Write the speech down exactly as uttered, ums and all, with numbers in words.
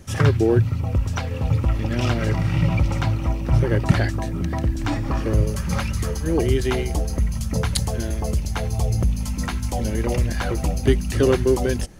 Starboard, and now I looks like I tacked. So real easy. Um, you know, you don't want to have big tiller movements.